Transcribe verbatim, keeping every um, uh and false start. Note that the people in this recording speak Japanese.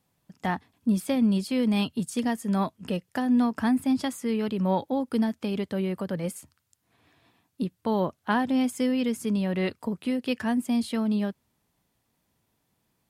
またにせんにじゅうねんいちがつの月間の感染者数よりも多くなっているということです。一方、アールエス ウイルスによる呼吸器感染症によって